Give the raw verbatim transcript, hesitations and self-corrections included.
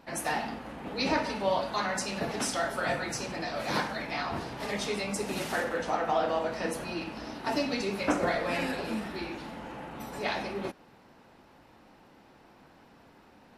is that we have people on our team that could start for every team in the O D A C right now, and they're choosing to be a part of Bridgewater Volleyball because we, I think we do things the right way, and we, we yeah, I think we do.